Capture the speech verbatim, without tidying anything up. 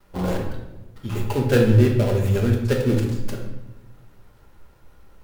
Il est contaminé par le virus technolite.